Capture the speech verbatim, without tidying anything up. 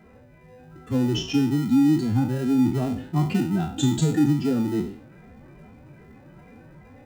Polish children deemed to have Aryan blood are kidnapped and taken to Germany.